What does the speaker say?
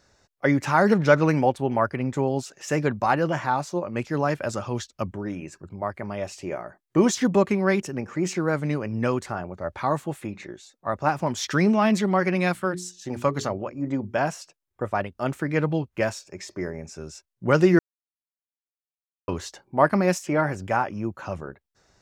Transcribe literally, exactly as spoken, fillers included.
Are you tired of juggling multiple marketing tools? Say goodbye to the hassle and make your life as a host a breeze with MarketMySTR. Boost your booking rates and increase your revenue in no time with our powerful features. Our platform streamlines your marketing efforts so you can focus on what you do best, providing unforgettable guest experiences. Whether you're a host, MarketMySTR has got you covered.